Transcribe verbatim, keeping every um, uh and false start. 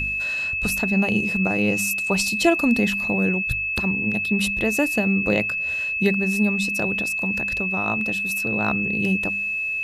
postawiona i chyba jest właścicielką tej szkoły lub tam jakimś prezesem, bo jak jakby z nią się cały czas kontaktowałam, też wysyłałam jej to